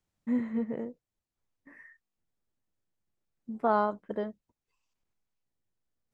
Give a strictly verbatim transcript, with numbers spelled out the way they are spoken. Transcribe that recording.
बाप रे।